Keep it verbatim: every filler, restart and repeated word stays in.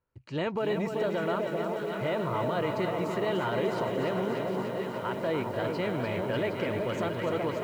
इतलें बरें दिसता जाणा, हे म्हामारेचें तिसरें ल्हारय सोंपलें म्हूण. आतां एकदांचें मेळटलें कॅम्पसांत परत वचपाक.